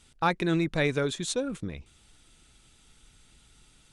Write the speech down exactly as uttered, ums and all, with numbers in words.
I can only pay those who serve me.